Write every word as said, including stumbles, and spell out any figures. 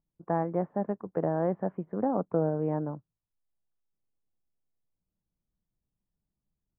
tal? ¿Ya estás recuperada de esa fisura o todavía no?